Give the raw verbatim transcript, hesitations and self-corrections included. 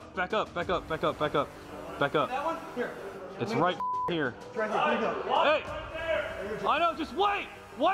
Back up, back up, back up, back up, back up. That one? Here. It's right here. It's right here. Here you go. Hey! I know, just wait!